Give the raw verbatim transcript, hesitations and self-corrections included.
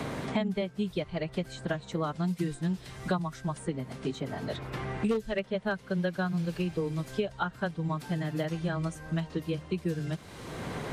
həm də digər hərəkət iştirakçılarının gözünün qamaşması ilə nəticələnir. Yol hərəkəti haqqında qanunda qeyd olunub ki, arxa duman fənərləri yalnız məhdudiyyətli görünmə